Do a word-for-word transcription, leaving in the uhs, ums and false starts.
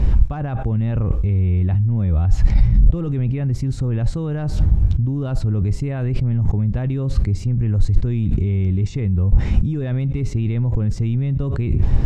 para poner eh, las nuevas. Todo lo que me quieran decir sobre las obras, dudas o lo que sea, déjenme en los comentarios, que siempre los estoy eh, leyendo. Y obviamente seguiremos con el seguimiento, que